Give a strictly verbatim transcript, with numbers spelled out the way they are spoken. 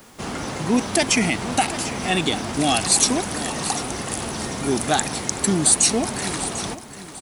Good, touch your hand, touch. And again, one stroke. Go back, two stroke.